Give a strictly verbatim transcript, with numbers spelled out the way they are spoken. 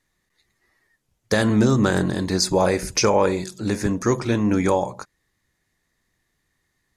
Dan Millman and his wife, Joy, live in Brooklyn, New York.